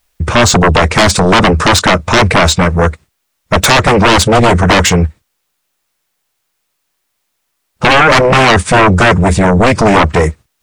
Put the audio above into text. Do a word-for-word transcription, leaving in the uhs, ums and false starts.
Possible by Cast eleven Prescott Podcast Network, a Talking Glass Media production. Hello, I'm Mayor Feel Good with your weekly update.